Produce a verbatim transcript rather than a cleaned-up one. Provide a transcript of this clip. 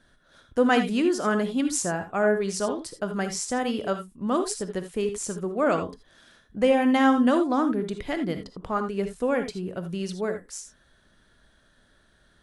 Though my views on ahimsa are a result of my study of most of the faiths of the world, they are now no longer dependent upon the authority of these works.